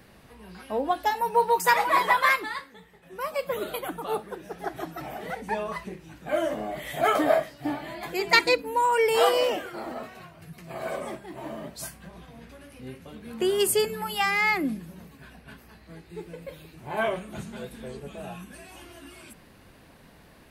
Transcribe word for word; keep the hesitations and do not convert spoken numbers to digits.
Oh, wag kang mabubuksan mo na naman. Bakit ito? Itakip mo uli. Tiisin mo yan.